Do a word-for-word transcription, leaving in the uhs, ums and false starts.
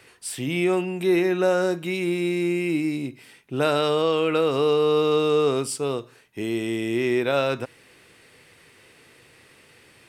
শ্রীঅঙ্গে লাগিলা অলস হে রাধা।